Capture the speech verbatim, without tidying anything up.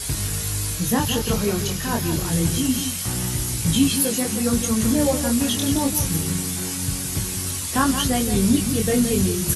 Zawsze trochę ją ciekawił, ale dziś, dziś coś jakby ją ciągnęło tam jeszcze mocniej. Tam przynajmniej nikt nie będzie nic